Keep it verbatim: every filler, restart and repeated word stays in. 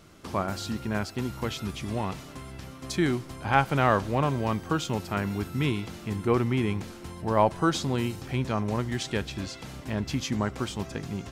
class so you can ask any question that you want. Two, a half an hour of one-on-one personal time with me in GoToMeeting, where I'll personally paint on one of your sketches and teach you my personal technique.